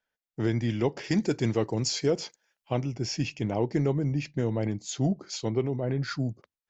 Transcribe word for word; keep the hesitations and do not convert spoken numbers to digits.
Wenn die Lok hinter den Waggons fährt, handelt es sich genau genommen nicht mehr um einen Zug, sondern um einen Schub.